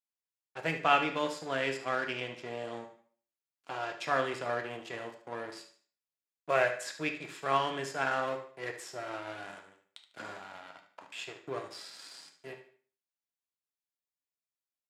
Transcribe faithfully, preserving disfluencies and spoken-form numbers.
I think Bobby Beausoleil is already in jail. Uh, Charlie's already in jail, of course. But Squeaky Fromme is out. It's, uh, uh, shit, who else? It,